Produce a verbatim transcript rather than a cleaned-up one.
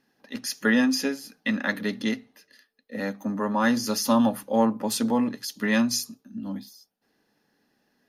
experiences in aggregate uh, comprise the sum of all possible experience noise.